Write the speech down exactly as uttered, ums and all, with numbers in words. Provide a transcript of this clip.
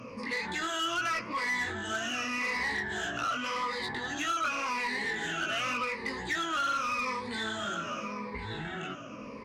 Take you like my way. I'll always do you right. Never do you wrong. No.